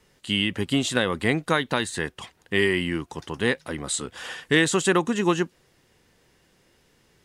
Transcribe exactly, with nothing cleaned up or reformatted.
北京市内は厳戒態勢ということであります。えー、そしてろくじごじゅっ